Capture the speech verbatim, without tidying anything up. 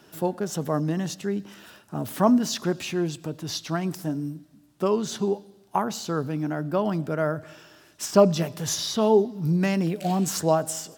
focus of our ministry uh, from the Scriptures, but to strengthen those who are serving and are going, but are subject to so many onslaughts